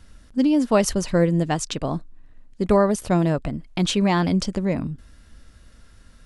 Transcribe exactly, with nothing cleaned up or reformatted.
Lydia's voice was heard in the vestibule. The door was thrown open, and she ran into the room.